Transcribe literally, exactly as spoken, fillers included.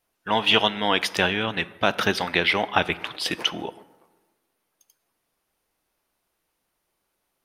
L'environnement extérieur n'est pas très engageant avec toutes ces tours.